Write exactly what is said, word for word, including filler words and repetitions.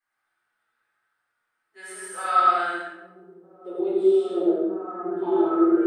This is uh the witch uh